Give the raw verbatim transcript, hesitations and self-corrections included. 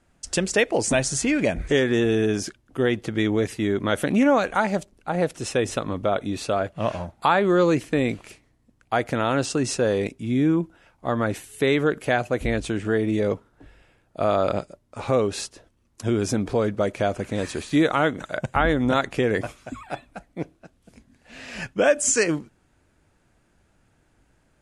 Tim Staples, nice to see you again. It is great to be with you, my friend. You know what? I have I have to say something about you, Si. Uh-oh. I really think I can honestly say you are my favorite Catholic Answers radio uh, host who is employed by Catholic Answers. You, I, I am not kidding. That's it.